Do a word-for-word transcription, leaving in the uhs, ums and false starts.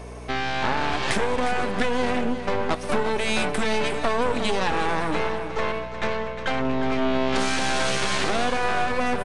I could have been a forty grade, oh yeah.